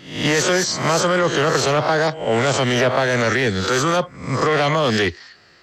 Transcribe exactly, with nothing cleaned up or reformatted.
Y eso es más o menos lo que una persona paga o una familia paga en arriendo. Entonces, una, un programa donde